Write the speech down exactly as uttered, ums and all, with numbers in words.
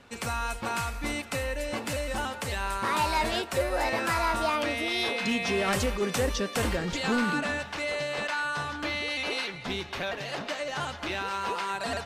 I love you to हमारा बयान जी। DJ Ajay Gurjar छतरगंज Bundi. तेरा में बिखर गया प्यार।